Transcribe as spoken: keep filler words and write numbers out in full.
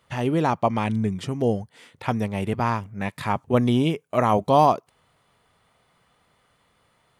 ใช้เวลาประมาณหนึ่งชั่วโมงทำยังไงได้บ้างนะครับวันนี้เราก็